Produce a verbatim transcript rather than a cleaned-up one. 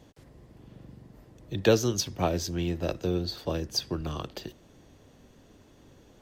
It doesn't surprise me that those flights were not